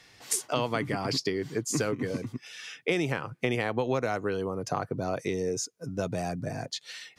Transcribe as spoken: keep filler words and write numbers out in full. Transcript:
Oh my gosh, dude. It's so good. anyhow, anyhow, but what I really want to talk about is The Bad Batch.